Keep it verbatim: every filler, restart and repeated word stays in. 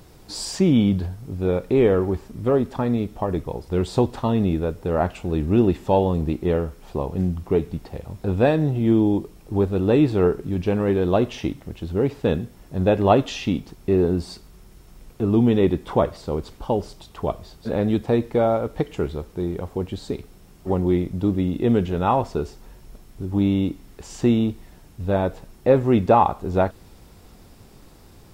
seed the air with very tiny particles. They're so tiny that they're actually really following the airflow in great detail. Then you, with a laser, you generate a light sheet, which is very thin, and that light sheet is illuminated twice, so it's pulsed twice. And you take uh, pictures of, the, of what you see. When we do the image analysis, we see that every dot is actually